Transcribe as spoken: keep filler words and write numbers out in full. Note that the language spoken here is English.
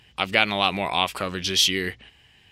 I've gotten a lot more off coverage this year.